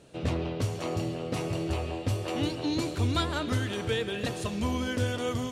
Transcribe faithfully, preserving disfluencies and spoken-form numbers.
Mm-mm, come on, pretty baby, let's move it in a groove.